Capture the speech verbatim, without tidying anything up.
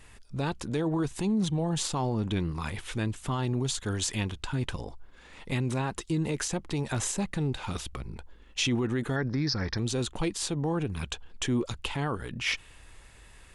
that there were things more solid in life than fine whiskers and title, and that in accepting a second husband, she would regard these items as quite subordinate to a carriage.